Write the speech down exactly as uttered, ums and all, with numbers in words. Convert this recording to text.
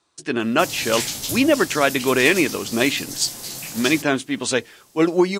In a nutshell, we never tried to go to any of those nations. Many times people say, well, were you